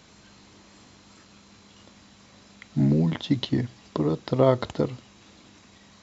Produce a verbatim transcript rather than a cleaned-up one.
мультики про трактор